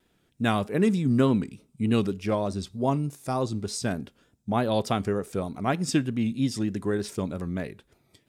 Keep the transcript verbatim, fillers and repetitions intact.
Now, if any of you know me, you know that Jaws is one thousand percent my all-time favorite film, and I consider it to be easily the greatest film ever made.